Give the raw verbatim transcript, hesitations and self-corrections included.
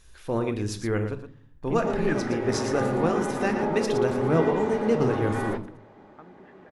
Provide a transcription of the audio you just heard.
falling into the spirit of it. But what pains me, Missus Leffingwell, is the fact that Mister Leffingwell will only nibble at your food.